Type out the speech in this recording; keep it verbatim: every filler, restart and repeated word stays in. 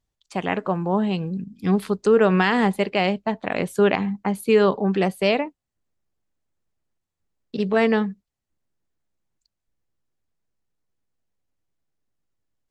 charlar con vos en, en un futuro más acerca de estas travesuras. Ha sido un placer y bueno.